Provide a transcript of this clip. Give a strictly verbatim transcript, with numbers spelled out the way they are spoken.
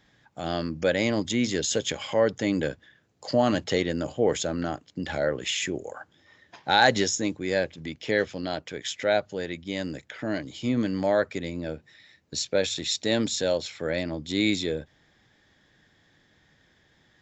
Um, but analgesia is such a hard thing to quantitate in the horse. I'm not entirely sure. I just think we have to be careful not to extrapolate again the current human marketing of especially stem cells for analgesia